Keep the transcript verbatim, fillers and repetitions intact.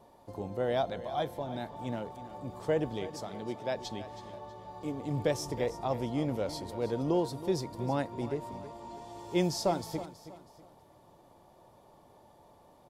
and very out there, but I find that, you know, incredibly exciting that we could actually in investigate other universes where the laws of physics might be different. In science fiction,